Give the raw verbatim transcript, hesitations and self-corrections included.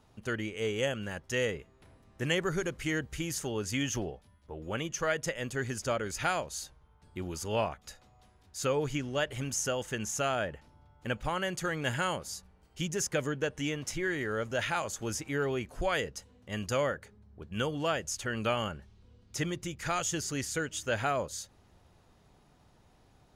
thirty a m that day. The neighborhood appeared peaceful as usual, but when he tried to enter his daughter's house, it was locked. So he let himself inside, and upon entering the house, he discovered that the interior of the house was eerily quiet and dark, with no lights turned on. Timothy cautiously searched the house.